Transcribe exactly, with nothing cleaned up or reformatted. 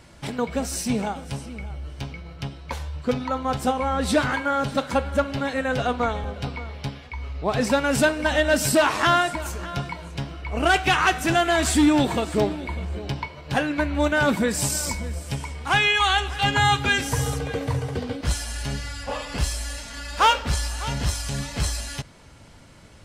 نكسها كلما تراجعنا تقدمنا إلى الأمام، وإذا نزلنا إلى الساحات رجعت لنا شيوخكم. هل من منافس أيها الخنافس؟